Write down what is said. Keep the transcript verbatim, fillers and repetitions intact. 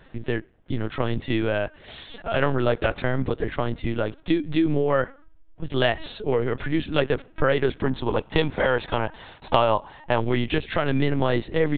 they're, you know, trying to, uh, I don't really like that term, but they're trying to, like, do do more with less, or, or produce, like the Pareto's principle, like Tim Ferriss kind of style, and where you're just trying to minimize every